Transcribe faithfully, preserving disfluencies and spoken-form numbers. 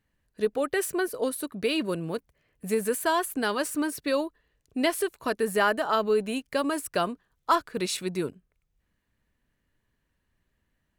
رپورٹَس منٛز اوسُکھ بیٚیہِ وونمُت زِ زٕ ساس نَوَس منٛز پیوٚو نٮ۪صٕف کھۄتہٕ زِیٛادٕ آبٲدی کم از کم اکھ رشوٕ دِیُن۔